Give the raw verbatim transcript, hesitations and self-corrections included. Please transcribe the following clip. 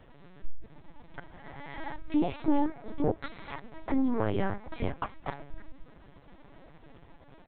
Песня «Упс, не моя» текст.